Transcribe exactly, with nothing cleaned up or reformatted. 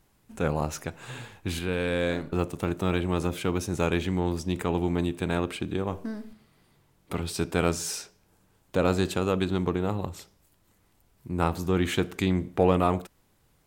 To je láska. Že za totalitného režimu a za všeobecne za režimov vznikalo v umení tie najlepšie diela. Hmm. Proste teraz, teraz je čas, aby sme boli nahlas. Navzdory všetkým polenám.